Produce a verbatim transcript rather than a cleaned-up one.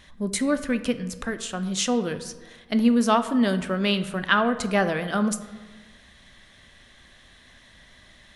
while two or three kittens perched on his shoulders, and he was often known to remain for an hour together in almost